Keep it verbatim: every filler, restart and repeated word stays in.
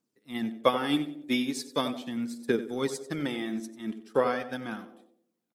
and bind these functions to voice commands and try them out.